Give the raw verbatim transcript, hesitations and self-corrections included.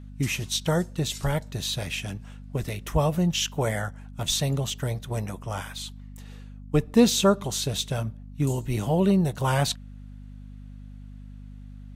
You should start this practice session with a twelve inch square of single-strength window glass. With this circle system, you will be holding the glass